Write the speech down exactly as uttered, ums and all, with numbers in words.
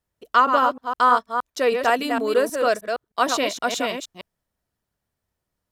आबा आ चैताली मोरजकर अशें अशें